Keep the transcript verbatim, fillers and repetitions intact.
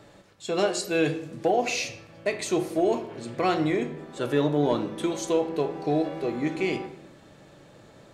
So that's the Bosch X oh four, it's brand new, it's available on toolstock dot co dot U K.